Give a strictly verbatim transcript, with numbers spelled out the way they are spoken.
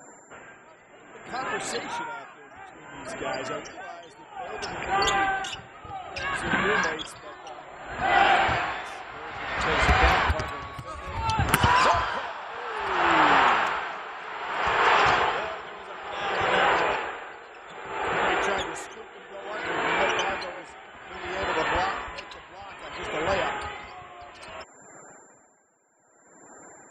The conversation out there between these guys. I realize that both of them are roommates, but uh, takes it down. They tried to scoop and go under. Margo was really able to block, make the block on just a layup.